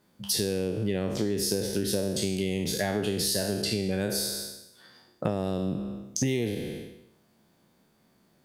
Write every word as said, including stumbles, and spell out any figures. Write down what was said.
to, you know, three assists through seventeen games, averaging seventeen minutes. Um, he